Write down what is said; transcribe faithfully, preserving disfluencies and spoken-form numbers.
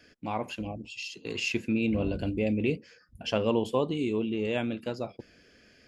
ما اعرفش ما اعرفش الش- الشيف مين ولا كان بيعمل ايه. اشغله قصادي يقول لي اعمل كذا،